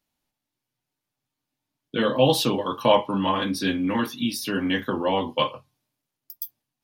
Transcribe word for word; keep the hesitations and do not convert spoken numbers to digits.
There also are copper mines in northeastern Nicaragua.